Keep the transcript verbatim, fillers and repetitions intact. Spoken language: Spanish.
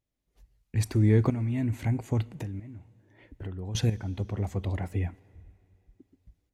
Estudió economía en Fráncfort del Meno, pero luego se decantó por la fotografía.